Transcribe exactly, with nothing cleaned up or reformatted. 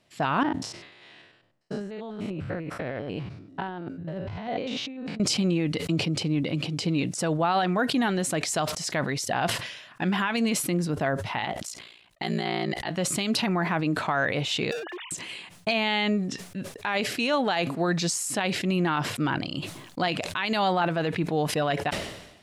thought. Very fairly. Um, the pet issue continued and continued and continued. So while I'm working on this like self-discovery stuff, I'm having these things with our pet. And then at the same time, we're having car issues. And I feel like we're just siphoning off money. Like, I know a lot of other people will feel like that.